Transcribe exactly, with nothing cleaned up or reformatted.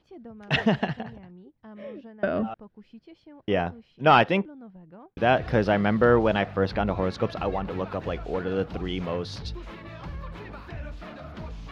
Yeah. No, I think that because I remember when I first got into horoscopes, I wanted to look up like what are the three most